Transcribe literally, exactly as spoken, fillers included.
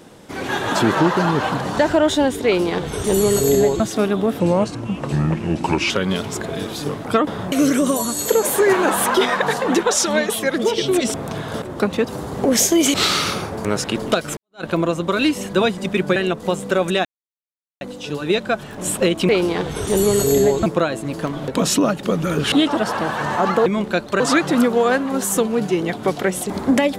Цветы, конечно. Да, хорошее настроение. На свою любовь и ласку. Украшения, скорее всего. Бро, трусы, носки. Дешево и сердито. Конфет. Усы. Носки. Так, с подарком разобрались. Давайте теперь реально поздравлять человека с этим вот праздником. Послать подальше. Едь в Ростов. Отдал. Как прожить у него энную сумму денег попросить. Дать